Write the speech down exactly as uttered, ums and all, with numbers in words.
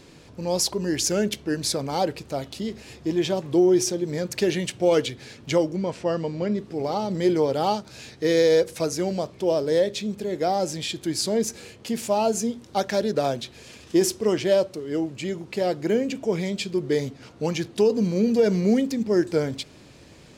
O nosso comerciante permissionário que está aqui, ele já doa esse alimento que a gente pode, de alguma forma, manipular, melhorar, é, fazer uma toalete e entregar às instituições que fazem a caridade. Esse projeto, eu digo que é a grande corrente do bem, onde todo mundo é muito importante.